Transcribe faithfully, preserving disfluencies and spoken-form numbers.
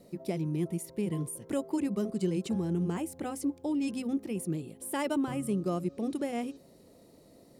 o que alimenta a esperança. Procure o banco de leite humano mais próximo ou ligue um três seis. Saiba mais em gov ponto br